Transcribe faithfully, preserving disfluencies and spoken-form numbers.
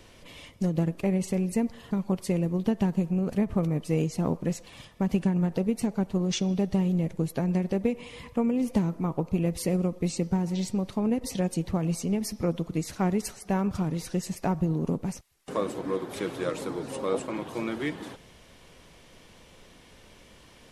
ნოდარ კერესელიძემ განხორციელებულ და დაგეგმილ რეფორმებზე ისაუბრეს. მათი განმარტებით საქართველოში უნდა დაინერგოს სტანდარტები, რომელიც დააკმაყოფილებს ევროპის ბაზრის მოთხოვნებს, რაც ითვალისწინებს პროდუქტის ხარისხს და ამ ხარისხის სტაბილურობას. სხვადასხვა პროდუქციებზე არსებობს სხვადასხვა მოთხოვნები.